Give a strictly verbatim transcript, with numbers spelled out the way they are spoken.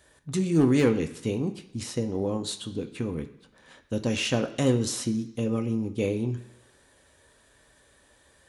"Do you really think," he said once to the curate, "that I shall ever see Emmeline again?"